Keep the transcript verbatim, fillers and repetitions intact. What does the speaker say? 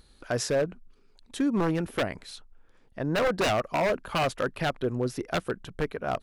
I said. Two million francs. And no doubt all it cost our captain was the effort to pick it up.